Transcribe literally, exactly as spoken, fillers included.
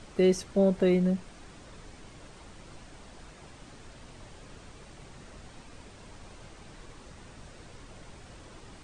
ter esse ponto aí, né?